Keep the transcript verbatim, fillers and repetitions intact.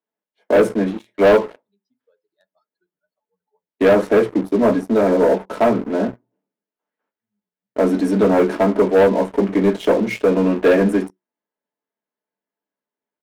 Ich weiß nicht, ich glaube, ja, vielleicht gibt's immer, die sind dann aber auch krank, ne? Also die sind dann halt krank geworden aufgrund genetischer Umstände und in der Hinsicht